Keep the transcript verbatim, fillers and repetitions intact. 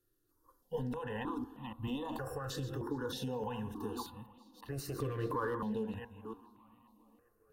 Ondoren, beheraka joan zen populazioa hogei urtez, krisi ekonomikoaren ondoren.